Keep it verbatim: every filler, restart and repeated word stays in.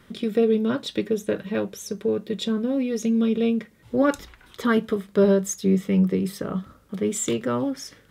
Thank you very much, because that helps support the channel using my link. What type of birds do you think these are? Are they seagulls?